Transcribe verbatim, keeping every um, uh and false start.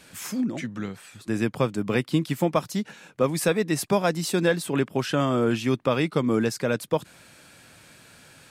Fou, non ? Tu bluffes. Des épreuves de breaking qui font partie, bah, vous savez, des sports additionnels sur les prochains euh, J O de Paris, comme euh, l'escalade sport.